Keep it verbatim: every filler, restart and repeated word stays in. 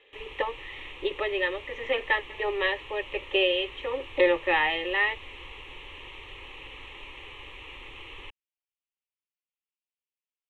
Y pues digamos que ese es el cambio más fuerte que he hecho en lo que va del año.